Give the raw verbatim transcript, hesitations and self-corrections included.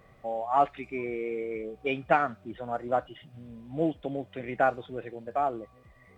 altri che, e in tanti sono arrivati molto molto in ritardo sulle seconde palle,